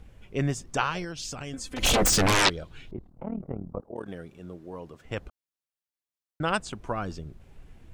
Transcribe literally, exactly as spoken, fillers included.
In this dire science fiction scenario, it's anything but ordinary in the world of hip-hop. Not surprising